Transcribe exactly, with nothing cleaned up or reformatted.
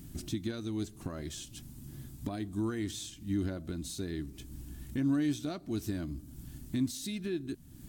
together with Christ. By grace you have been saved, and raised up with him, and seated